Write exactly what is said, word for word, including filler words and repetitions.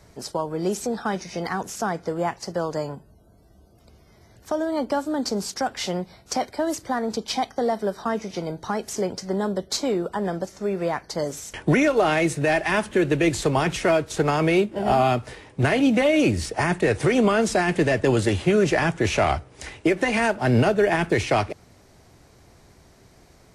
while releasing hydrogen outside the reactor building. Following a government instruction, TEPCO is planning to check the level of hydrogen in pipes linked to the number two and number three reactors. Realize that after the big Sumatra tsunami, mm-hmm. uh, ninety days after, three months after that, there was a huge aftershock. If they have another aftershock,